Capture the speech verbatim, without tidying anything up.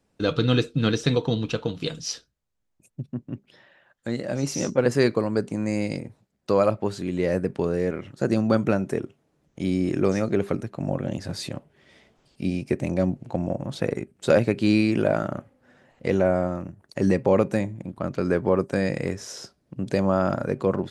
verdad, pues no les, no les tengo como mucha confianza. Oye, a mí sí me parece que Colombia tiene todas las posibilidades de poder, o sea, tiene un buen plantel y lo único que le falta es como organización y que tengan como, no sé, sabes que aquí la, el, ah, el deporte, en cuanto al deporte, es un tema de corrupción